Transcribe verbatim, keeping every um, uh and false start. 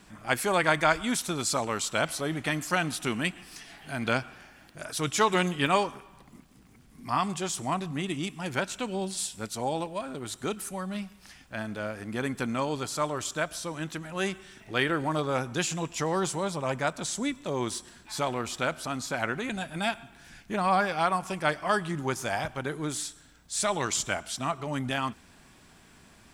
I feel like I got used to the cellar steps. They became friends to me. And uh, so children, you know, Mom just wanted me to eat my vegetables. That's all it was. It was good for me. And uh, in getting to know the cellar steps so intimately, later one of the additional chores was that I got to sweep those cellar steps on Saturday. And that, and that you know, I, I don't think I argued with that, but it was cellar steps, not going down